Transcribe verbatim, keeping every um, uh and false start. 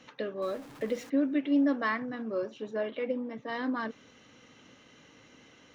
Afterward, a dispute between the band members resulted in Messiah Marvel's